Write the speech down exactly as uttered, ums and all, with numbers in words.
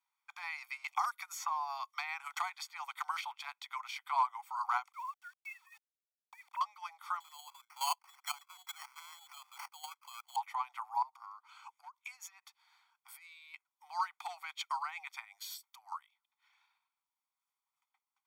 Today, the Arkansas man who tried to steal the commercial jet to go to Chicago for a rap bungling criminal who got their hands on the blood while trying to rob her? Or is it the Maury Povich orangutan story?